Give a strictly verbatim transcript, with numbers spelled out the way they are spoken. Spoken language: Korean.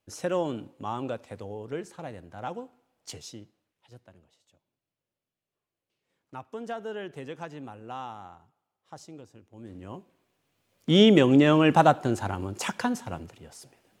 새로운 마음과 태도를 살아야 된다라고 제시하셨다는 것이죠. 나쁜 자들을 대적하지 말라 하신 것을 보면요, 이 명령을 받았던 사람은 착한 사람들이었습니다.